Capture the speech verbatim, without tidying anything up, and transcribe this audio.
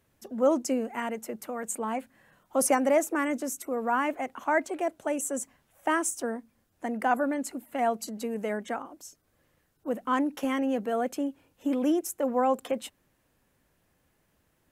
will do attitude towards life, Jose Andres manages to arrive at hard-to-get places faster than governments who fail to do their jobs. With uncanny ability, he leads the World Kitchen